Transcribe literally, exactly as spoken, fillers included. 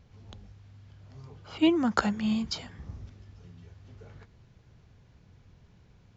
фильмы комедии